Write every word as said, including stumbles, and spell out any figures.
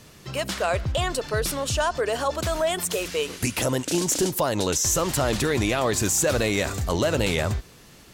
gift card, and a personal shopper to help with the landscaping. Become an instant finalist sometime during the hours of seven a.m., eleven a.m.,